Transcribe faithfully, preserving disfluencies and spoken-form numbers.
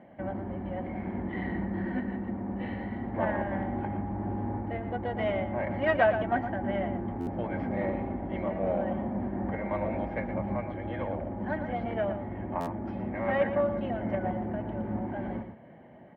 ますね、リアで。はい。ということで、はい、梅雨が明けましたね。そうですね。今もう車の温度センサーさんじゅうにど。さんじゅうにど。あ、いいな。最高気温じゃないですか、今日の。わかんない。